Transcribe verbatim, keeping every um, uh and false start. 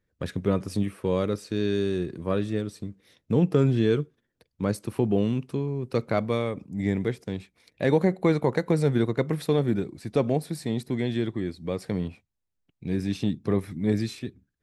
Mas campeonato assim de fora, você vale dinheiro, sim. Não tanto dinheiro, mas se tu for bom, tu, tu acaba ganhando bastante. É igual qualquer coisa, qualquer coisa na vida, qualquer profissão na vida. Se tu é bom o suficiente, tu ganha dinheiro com isso, basicamente. Não existe, prof- não existe.